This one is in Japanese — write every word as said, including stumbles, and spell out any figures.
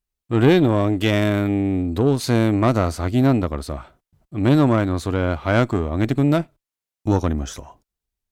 例の案件、どうせまだ先なんだからさ。目の前のそれ早く上げてくんない？わかりました。